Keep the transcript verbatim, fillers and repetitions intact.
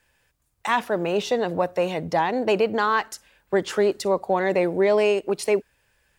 affirmation of what they had done. They did not retreat to a corner. They really, which they